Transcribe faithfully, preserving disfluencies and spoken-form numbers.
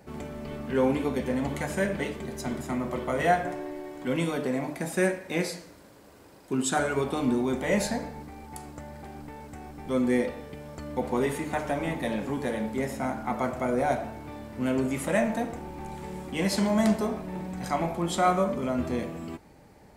Lo único que tenemos que hacer, ¿veis? Está empezando a parpadear. Lo único que tenemos que hacer es pulsar el botón de V P S, donde os podéis fijar también que en el router empieza a parpadear una luz diferente, y en ese momento dejamos pulsado durante